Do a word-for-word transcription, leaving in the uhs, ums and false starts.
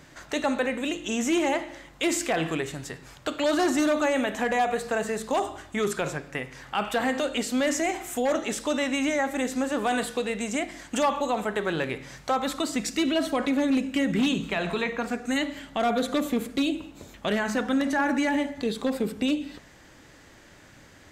तो comparatively easy है इस कैलकुलेशन से। तो क्लोजेस्ट जीरो का ये मेथड है, आप इस तरह से इसको यूज कर सकते हैं। आप चाहे तो इसमें से फोर्थ इसको दे दीजिए या फिर इसमें से वन इसको दे दीजिए, जो आपको कंफर्टेबल लगे। तो आप इसको सिक्सटी प्लस फोर्टी फाइव लिख के भी कैलकुलेट कर सकते हैं, और आप इसको फिफ्टी, और यहां से अपन ने चार दिया है तो इसको फिफ्टी